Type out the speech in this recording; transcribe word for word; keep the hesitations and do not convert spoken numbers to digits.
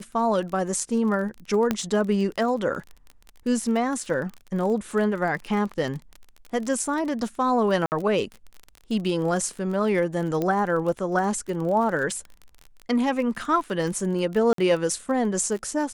followed by the steamer George W. Elder, whose master, an old friend of our captain, had decided to follow in our wake, he being less familiar than the latter with Alaskan waters, and having confidence in the ability of his friend to successfully